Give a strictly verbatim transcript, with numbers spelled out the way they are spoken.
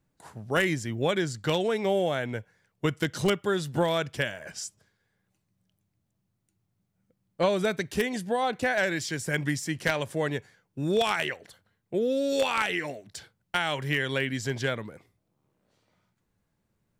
crazy. What is going on with the Clippers broadcast? Oh, is that the Kings broadcast? It's just N B C California. Wild, wild out here, ladies and gentlemen.